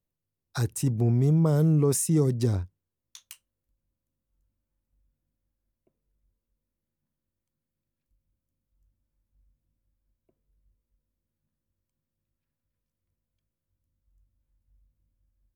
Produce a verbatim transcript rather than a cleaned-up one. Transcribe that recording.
àti Bùnmi máa ń lọ sí ọjà.